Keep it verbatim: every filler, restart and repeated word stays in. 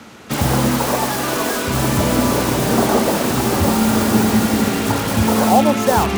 Almost out.